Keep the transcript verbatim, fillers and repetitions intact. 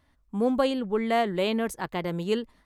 மும்பையில் உள்ள லேனர்ஸ் அகாடமியில்